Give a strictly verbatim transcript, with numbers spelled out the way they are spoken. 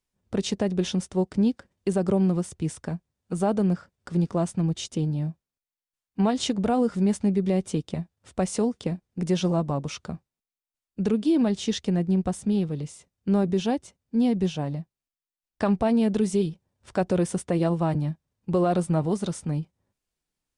Прочитать большинство книг из огромного списка, заданных к внеклассному чтению. Мальчик брал их в местной библиотеке, в поселке, где жила бабушка. Другие мальчишки над ним посмеивались, но обижать не обижали. Компания друзей, в которой состоял Ваня, была разновозрастной.